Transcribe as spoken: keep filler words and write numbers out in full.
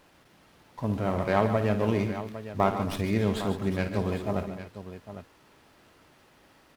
Contra el Real Valladolid va aconseguir el seu primer doblet a la vida.